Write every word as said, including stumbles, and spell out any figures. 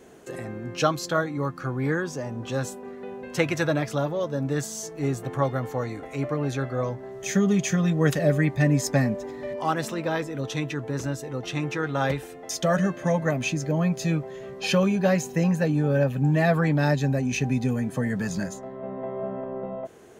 and jumpstart your careers and just take it to the next level, then this is the program for you. April is your girl. Truly, truly worth every penny spent. Honestly, guys, it'll change your business. It'll change your life. Start her program. She's going to show you guys things that you would have never imagined that you should be doing for your business.